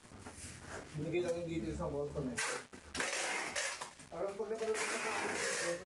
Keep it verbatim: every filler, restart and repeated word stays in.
Binigay lang yung details ng wall connector. Parang pag nakalagay na